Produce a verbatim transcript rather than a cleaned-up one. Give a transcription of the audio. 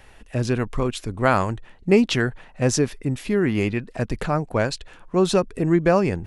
As it approached the ground, nature, as if infuriated at the conquest, rose up in rebellion.